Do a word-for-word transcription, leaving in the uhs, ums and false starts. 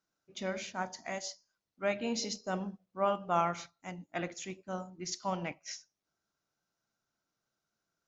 Features such as braking system, roll bars, and electrical disconnects.